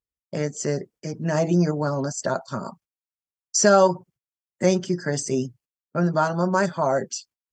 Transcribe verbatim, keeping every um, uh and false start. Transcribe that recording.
It's at igniting your wellness dot com. So thank you, Chrissy, from the bottom of my heart.